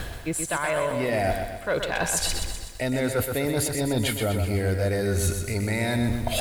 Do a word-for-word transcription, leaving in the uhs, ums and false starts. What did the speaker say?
style yeah. protest. And there's a famous image from here that is a man